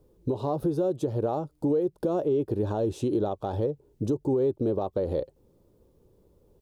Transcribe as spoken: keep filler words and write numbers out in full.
محافظہ جہرہ کویت کا ایک رہائشی علاقہ ہے جو کویت میں واقع ہے۔